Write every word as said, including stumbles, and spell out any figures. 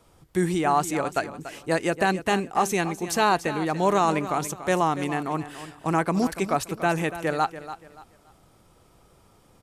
pyhiä asioita. Ja, ja tämän, tämän asian niin kuin säätely ja moraalin kanssa pelaaminen on, on aika mutkikasta tällä hetkellä.